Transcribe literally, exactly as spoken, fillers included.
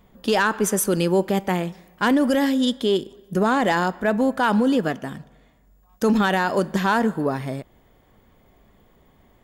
कि आप इसे सुने। वो कहता है, अनुग्रह ही के द्वारा प्रभु का अमूल्य वरदान, तुम्हारा उद्धार हुआ है।